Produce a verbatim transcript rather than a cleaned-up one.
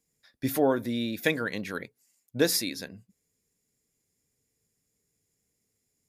before the finger injury this season.